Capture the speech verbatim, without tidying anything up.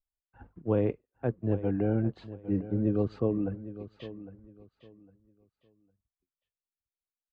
Why I'd never learned the universal language.